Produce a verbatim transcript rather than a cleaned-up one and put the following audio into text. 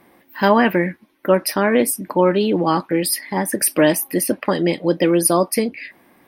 However, guitarist Geordie Walker has expressed disappointment with the resulting